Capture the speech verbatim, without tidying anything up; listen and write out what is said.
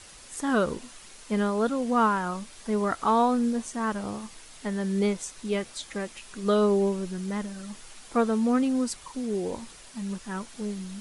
So, in a little while, they were all in the saddle, and the mist yet stretched low over the meadow, for the morning was cool and without wind.